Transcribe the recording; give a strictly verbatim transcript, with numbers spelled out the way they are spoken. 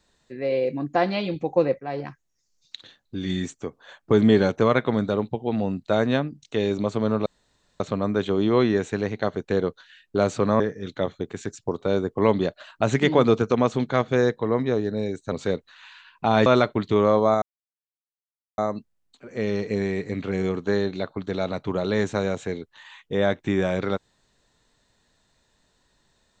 de montaña y un poco de playa. Listo. Pues mira, te voy a recomendar un poco montaña, que es más o menos la, la zona donde yo vivo y es el eje cafetero, la zona del café que se exporta desde Colombia. Así que Mm. cuando te tomas un café de Colombia, viene de conocer. Ahí toda la cultura va eh, eh, alrededor de la, cul- de la naturaleza, de hacer eh, actividades